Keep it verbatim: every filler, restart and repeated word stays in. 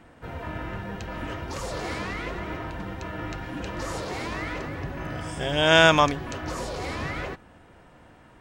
Ah, mommy.